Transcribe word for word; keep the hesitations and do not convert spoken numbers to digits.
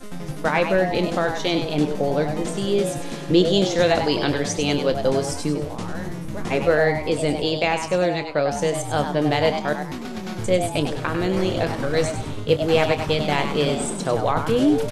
Freiberg infarction and Polar disease, making sure that we understand what those two are. Freiberg is an avascular necrosis of the metatarsus and commonly occurs if we have a kid that is toe walking